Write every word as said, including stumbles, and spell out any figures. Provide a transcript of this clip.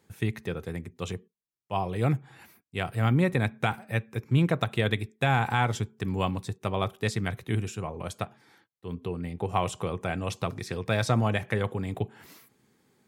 fiktiota tietenkin tosi paljon. Ja, ja mä mietin, että et, et minkä takia jotenkin tämä ärsytti mua, mutta sitten tavallaan esimerkit Yhdysvalloista tuntuu niin kuin hauskoilta ja nostalgisilta. Ja samoin ehkä joku niin kuin